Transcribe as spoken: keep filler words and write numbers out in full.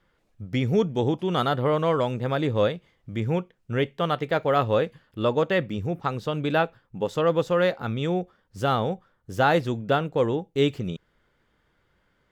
বিহুত বহুতো নানা ধৰণৰ ৰং-ধেমালি হয়, বিহুত নৃত্য-নাটিকা কৰা হয়, লগতে বিহু ফাংচনবিলাক বছৰে বছৰে আমিও যাওঁ, যাই যোগদান কৰোঁ এইখিনি